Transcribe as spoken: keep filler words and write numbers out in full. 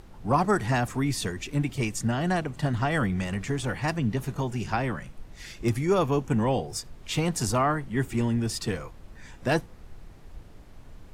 Robert Half research indicates nine out of ten hiring managers are having difficulty hiring. If you have open roles, chances are you're feeling this too. That